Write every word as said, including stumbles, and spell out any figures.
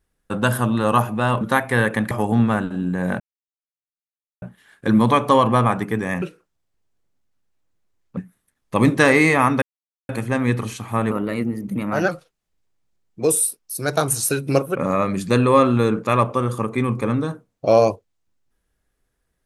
دخل راح بقى بتاع ك- كان كحوا هم ال- الموضوع اتطور بقى بعد كده يعني. طب انت ايه عندك افلام ايه ترشحها لي؟ ولا ايه الدنيا انا معاك؟ بص، سمعت عن سلسله مارفل. آه مش ده اللي هو ال- بتاع الابطال الخارقين والكلام ده؟ اه.